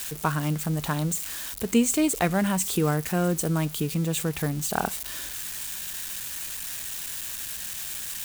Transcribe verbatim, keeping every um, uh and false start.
behind from the times. But these days, everyone has Q R codes and like you can just return stuff.